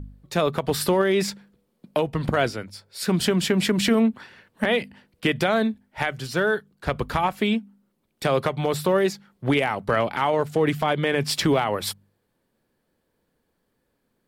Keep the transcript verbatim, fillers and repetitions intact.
tell a couple stories, open presents. Shum, shum, shum, shum, shum, right? Get done, have dessert, cup of coffee, tell a couple more stories. We out, bro. Hour, forty-five minutes, two hours.